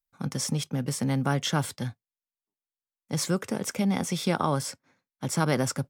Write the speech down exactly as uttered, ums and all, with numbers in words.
und es nicht mehr bis in den Wald schaffte. Es wirkte, als kenne er sich hier aus, als habe er das Gepäck